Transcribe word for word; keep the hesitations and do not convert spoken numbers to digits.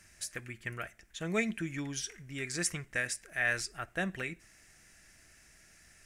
that we can write. So I'm going to use the existing test as a template.